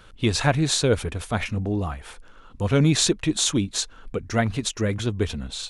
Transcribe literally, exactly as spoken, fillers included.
He has had his surfeit of fashionable life, not only sipped its sweets, but drank its dregs of bitterness.